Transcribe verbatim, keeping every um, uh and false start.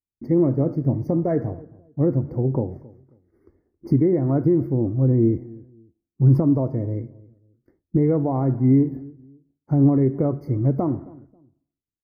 請我再一次同心低頭，我哋同禱告。自己人嘅天父，我哋滿心多謝你。你嘅話語係我哋腳前嘅燈，